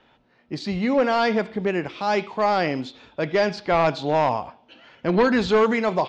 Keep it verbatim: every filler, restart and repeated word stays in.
You see, you and I have committed high crimes against God's law, and we're deserving of the